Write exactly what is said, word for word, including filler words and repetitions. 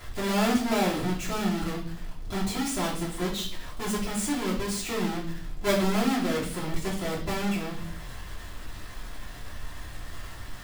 The land lay in a triangle, on two sides of which was a considerable stream, while the main road formed the third boundary.